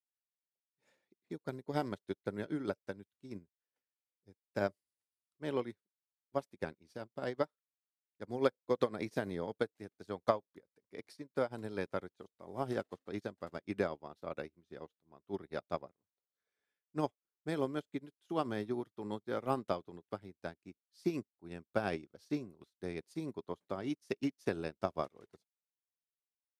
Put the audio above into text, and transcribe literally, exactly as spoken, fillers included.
hiukan niin kuin hämmästyttänyt ja yllättänytkin, että meillä oli vastikään isänpäivä, ja mulle kotona isäni jo opetti, että se on kauppiaiden keksintöä. Hänelle ei tarvitse ostaa lahjaa, koska isänpäivän idea on vaan saada ihmisiä ostamaan turhia tavaroita. No, meillä on myöskin nyt Suomeen juurtunut ja rantautunut vähintäänkin sinkkujen päivä, Singles Day, että sinkut ostaa itse itselleen tavaroita.